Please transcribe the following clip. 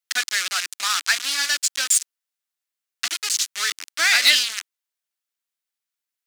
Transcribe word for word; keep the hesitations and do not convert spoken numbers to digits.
country without his mom. I mean, you know, that's just, I think that's just rude. Right. I mean,